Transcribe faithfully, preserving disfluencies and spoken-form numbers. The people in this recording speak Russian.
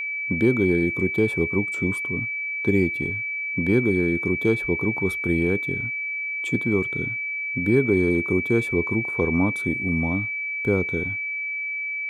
бегая и крутясь вокруг чувства. Третье. Бегая и крутясь вокруг восприятия. Четвертое. Бегая и крутясь вокруг формаций ума. Пятое.